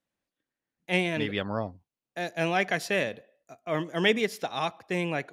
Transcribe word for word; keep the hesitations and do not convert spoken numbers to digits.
And maybe I'm wrong. And, and like I said, or, or maybe it's the Ock thing. Like